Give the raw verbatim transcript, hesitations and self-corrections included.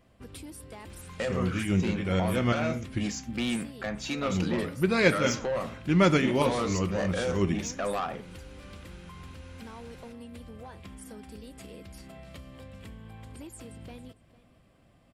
Everything on earth is being continuously transformed لماذا يواصل العدوان السعودي؟